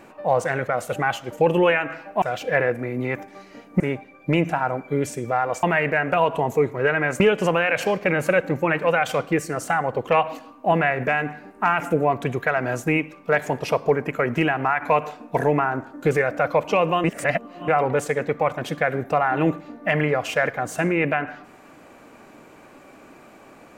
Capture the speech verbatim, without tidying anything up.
az elnökválasztás második fordulóján a választás eredményét mindhárom őszi választ, amelyben behatóan fogjuk majd elemezni. Mielőtt azonban erre sor kerülne, szerettünk volna egy adással készülni a számotokra, amelyben átfogóan tudjuk elemezni a legfontosabb politikai dilemmákat a román közélettel kapcsolatban. Itt kiváló beszélgető partnert sikerült találnunk Emilia Serkan személyében.